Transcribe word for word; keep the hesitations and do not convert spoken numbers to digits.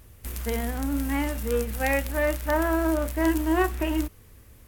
Soon as these words were spoken, the pain